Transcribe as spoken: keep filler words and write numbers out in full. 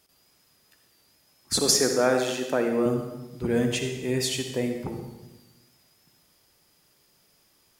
Sociedade de Taiwan durante este tempo